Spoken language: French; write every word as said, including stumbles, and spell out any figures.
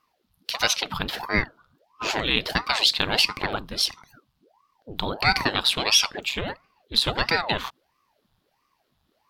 quitte à ce qu'ils prennent fin, je ne les traite pas jusqu'à là simplement de dessin. Dans d'autres versions de sa coutume, ils se regardent bien.